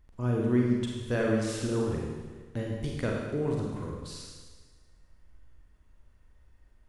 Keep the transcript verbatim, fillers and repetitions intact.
I read very slowly and pick up all the quotes.